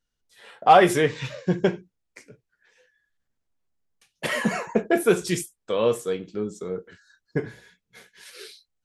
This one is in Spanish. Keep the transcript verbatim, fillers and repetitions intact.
Ay, sí. Eso es chistoso incluso.